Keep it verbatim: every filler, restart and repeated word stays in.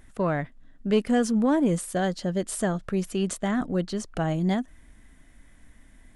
four. Because what is such of itself precedes that which is by another.